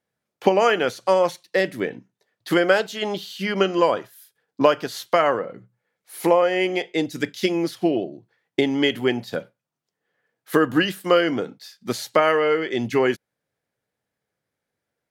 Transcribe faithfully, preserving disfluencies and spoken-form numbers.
Paulinus asked Edwin to imagine human life like a sparrow flying into the king's hall in midwinter. For a brief moment, the sparrow enjoys